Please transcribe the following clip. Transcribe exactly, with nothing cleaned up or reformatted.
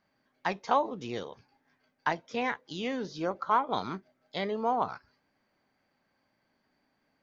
I told you, I can't use your column anymore.